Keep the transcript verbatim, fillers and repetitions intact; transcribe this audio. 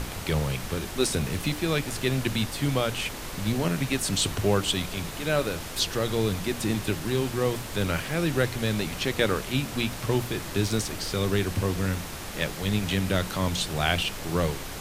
going. But listen, if you feel like it's getting to be too much, and you wanted to get some support so you can get out of the struggle and get to, into real growth, then I highly recommend that you check out our eight-week ProFit Business Accelerator program at winninggym.com slash grow.